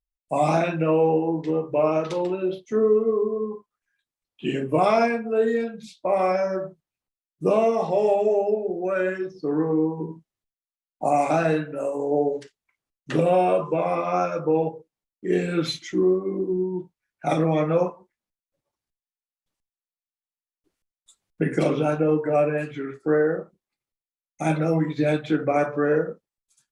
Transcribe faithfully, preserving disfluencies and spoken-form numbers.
I know the Bible is true, divinely inspired the whole way through. I know the Bible is true. How do I know? Because I know God answers prayer. I know he's answered my prayer.